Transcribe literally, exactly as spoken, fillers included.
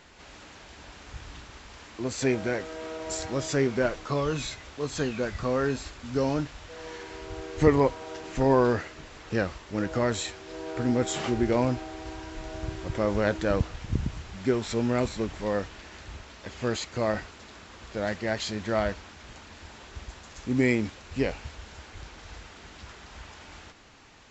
Let's save that. Let's save that cars. Let's save that cars going for the for yeah. When the cars pretty much will be gone, I'll probably have to go somewhere else to look for a first car that I can actually drive. You mean yeah?